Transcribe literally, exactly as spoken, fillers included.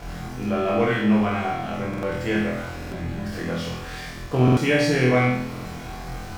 la labor y no van a, a remover tierra en este caso. Como decía, se van